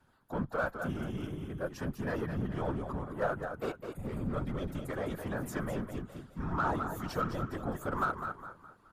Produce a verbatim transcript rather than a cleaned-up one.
contratti da centinaia di milioni con Riyadh e, e non dimenticherei i finanziamenti mai ufficialmente confermati.